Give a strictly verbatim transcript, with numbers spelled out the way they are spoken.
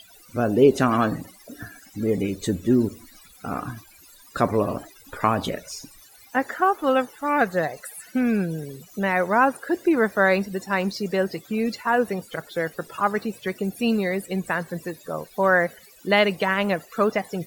but later on, really to do a uh, couple of projects. A couple of projects. Hmm. Now, Roz could be referring to the time she built a huge housing structure for poverty-stricken seniors in San Francisco, or led a gang of protesting